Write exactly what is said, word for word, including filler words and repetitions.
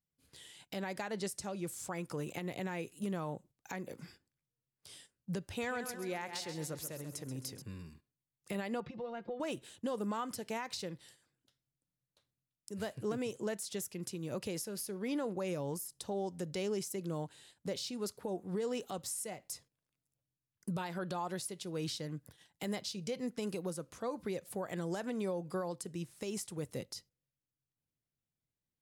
And I got to just tell you frankly, and, and I, you know, I, the parents' reaction is upsetting to me too. Mm. And I know people are like, well, wait, no, the mom took action. Let, let me, let's just continue. Okay. So Serena Wales told the Daily Signal that she was, quote, really upset by her daughter's situation and that she didn't think it was appropriate for an eleven year old girl to be faced with it.